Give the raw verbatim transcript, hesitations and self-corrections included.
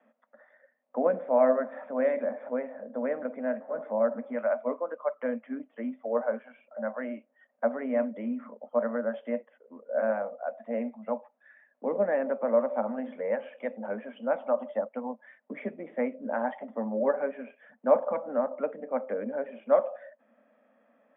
Going forward, the way, the way the way I'm looking at it going forward, Michaela, if we're going to cut down two, three, four houses, and every every M D, whatever their state uh, at the time comes up, we're going to end up a lot of families less getting houses, and that's not acceptable. We should be fighting, asking for more houses, not cutting, not looking to cut down houses, not